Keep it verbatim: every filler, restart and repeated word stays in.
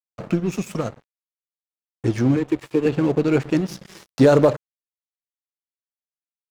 duygusuz surat. Ve Cumhuriyet'e küfrederken o kadar öfkeniz, Diyarbakır